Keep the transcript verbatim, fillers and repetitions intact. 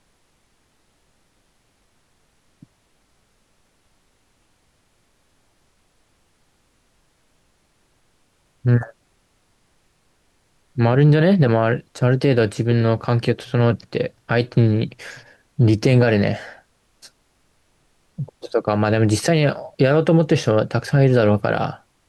うん。まあ、あるんじゃね。でもある、ある程度自分の環境整って、相手に利点があるね。とか、まあでも実際にやろうと思ってる人はたくさんいるだろうから、